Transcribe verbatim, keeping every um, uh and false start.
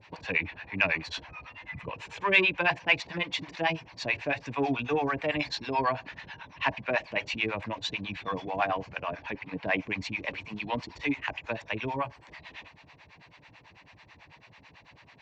Two, who knows? We've got three birthdays to mention today. So first of all, Laura Dennis. Laura, happy birthday to you. I've not seen you for a while, but I'm hoping the day brings you everything you wanted to. Happy birthday, Laura.